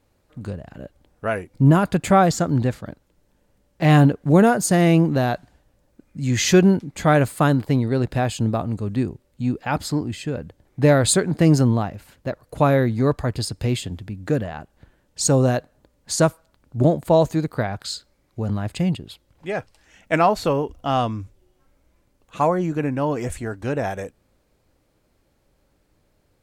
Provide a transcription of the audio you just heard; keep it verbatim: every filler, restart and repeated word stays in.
good at it. Right. Not to try something different. And we're not saying that you shouldn't try to find the thing you're really passionate about and go do. You absolutely should. There are certain things in life that require your participation to be good at so that stuff won't fall through the cracks when life changes. Yeah. And also, um, how are you going to know if you're good at it